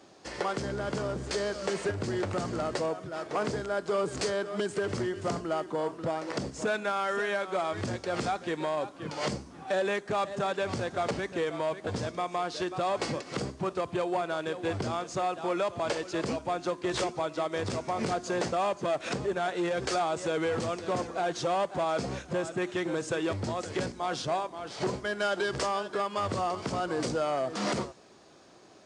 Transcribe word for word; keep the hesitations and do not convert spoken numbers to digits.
Mandela just get me set free from lock up. Mandela just get me set free from lock up. Scenario gun, make them lock him up. Helicopter, them take and pick him up. Them a mash it up. Put up your one, and if the dance all pull up and itch it up and joke it up and jam it up and catch it up. In a ear class, we run come edge up and test the king. Me say you must get my shop. Put me in the bank, I'm a bank manager.